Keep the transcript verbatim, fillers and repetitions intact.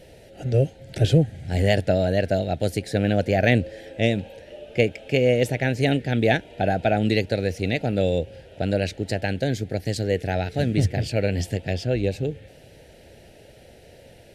Ondo, kasu. Ederto, ederto, bapozik zuen egotiarren. Eh, que, que esta canción cambia para, para un director de cine cuando, cuando la escucha tanto en su proceso de trabajo en Bizkarsoro en este caso, Josu.